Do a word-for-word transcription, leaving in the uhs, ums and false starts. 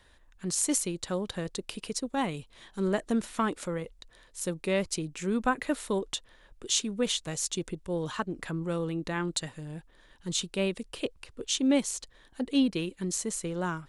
and Sissy told her to kick it away and let them fight for it, so Gertie drew back her foot, but she wished their stupid ball hadn't come rolling down to her, and she gave a kick, but she missed, and Edie and Sissy laughed.